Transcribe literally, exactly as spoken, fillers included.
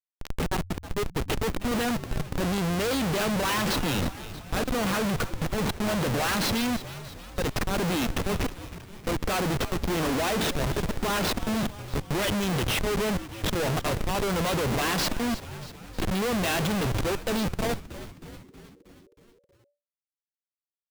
to them, but he made them blaspheme. I don't know how you call someone to blaspheme, but it's got to be torture. It's got to be torturing a wife, so it's blaspheme, threatening the children, so a father and a mother blaspheme. Can you imagine the guilt that he felt?